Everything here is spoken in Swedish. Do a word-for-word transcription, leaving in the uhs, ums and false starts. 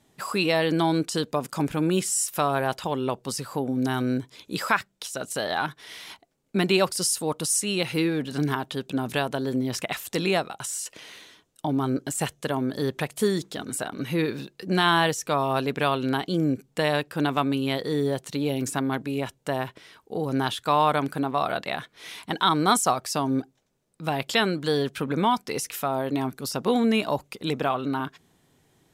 sker någon typ av kompromiss för att hålla oppositionen i schack så att säga. Men det är också svårt att se hur den här typen av röda linjer ska efterlevas om man sätter dem i praktiken sen. Hur, när ska Liberalerna inte kunna vara med i ett regeringssamarbete och när ska de kunna vara det? En annan sak som verkligen blir problematisk för Nyamko Sabuni och Liberalerna